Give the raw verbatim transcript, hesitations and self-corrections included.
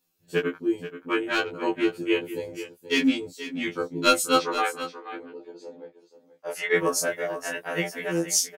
Typically, when you have an opiate to the end of things, it means you, that's, that's right. A few people said that, and I think it's because it's